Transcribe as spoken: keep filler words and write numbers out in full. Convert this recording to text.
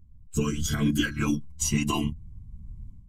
最强电流启动。